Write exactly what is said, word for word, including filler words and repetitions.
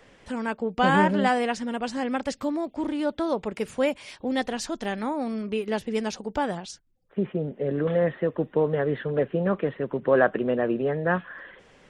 Fueron a ocupar, uh-huh. la de la semana pasada, el martes. ¿Cómo ocurrió todo? Porque fue una tras otra, ¿no? Un, las viviendas ocupadas. Sí, sí. El lunes se ocupó, me avisó un vecino, que se ocupó la primera vivienda